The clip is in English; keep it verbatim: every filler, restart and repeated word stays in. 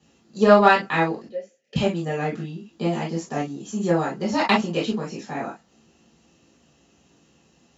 year one I would just camp in the library then I just study since year one that's why I can get three point six five [what]